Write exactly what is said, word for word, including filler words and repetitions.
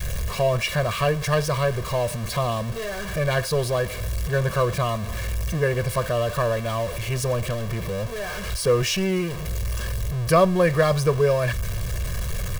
call, and she kind of hide, tries to hide the call from Tom. Yeah. And Axel's like, you're in the car with Tom. You gotta get the fuck out of that car right now. He's the one killing people. Yeah. So she dumbly grabs the wheel and